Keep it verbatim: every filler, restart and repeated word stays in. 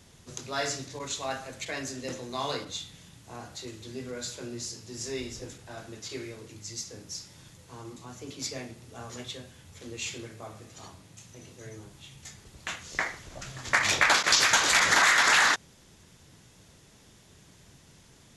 The blazing torchlight of transcendental knowledge uh, to deliver us from this disease of uh, material existence. Um, I think he's going to uh, lecture from the Srimad Bhagavatam. Thank you very much.